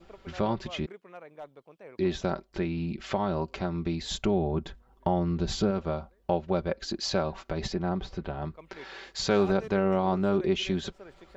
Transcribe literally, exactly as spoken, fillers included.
advantage is that the file can be stored on the server of WebEx itself, based in Amsterdam, so that there are no issues